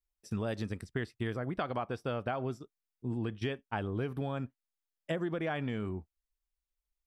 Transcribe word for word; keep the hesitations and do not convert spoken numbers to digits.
and legends and conspiracy theories. Like we talk about this stuff. That was legit. I lived one. Everybody I knew